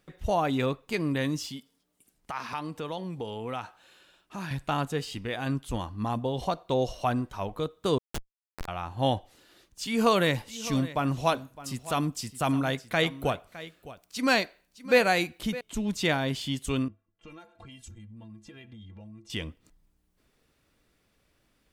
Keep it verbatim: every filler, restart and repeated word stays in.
破药竟然是逐项都拢无啦！唉，当这是要安怎？嘛无法度翻头个倒啦吼，只好咧想办法一站一站来解决。即摆要来去煮食的时阵，阵啊开喙问即个李梦静。